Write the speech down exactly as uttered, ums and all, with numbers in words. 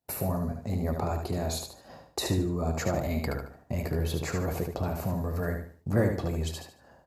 platform in your podcast to uh, try Anchor. Anchor is a terrific platform. We're very, very pleased